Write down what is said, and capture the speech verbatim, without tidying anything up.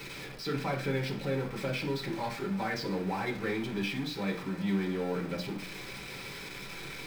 Certified financial planner professionals can offer advice on a wide range of issues like reviewing your investment